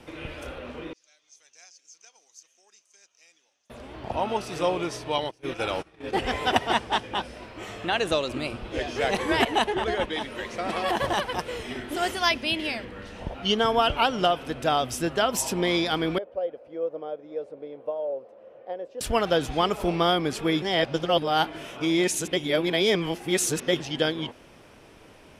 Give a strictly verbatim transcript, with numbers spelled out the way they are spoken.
It's fantastic. It's a Devil Wolf. It's the forty-fifth annual. Almost as old as, well, I won't say that old. Not as old as me. Exactly. Right. Look at that baby Griggs. So what's it like being here? You know what? I love the Doves. The Doves to me, I mean, we've played a few of them over the years and been involved. And it's just one of those wonderful moments where you have, but you know, you don't